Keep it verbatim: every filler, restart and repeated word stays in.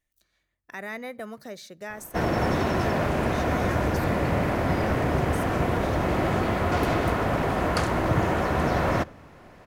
A ranar da muka shiga sabuwar shekara, Joshua ya musu alamomin sabuwar shekara.